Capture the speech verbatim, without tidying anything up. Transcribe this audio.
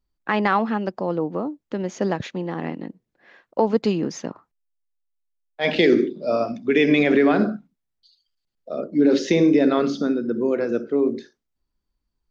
I now hand the call over to Mister Lakshmi Narayanan. Over to you, sir. Thank you. Uh, good evening, everyone. Uh, you would have seen the announcement that the board has approved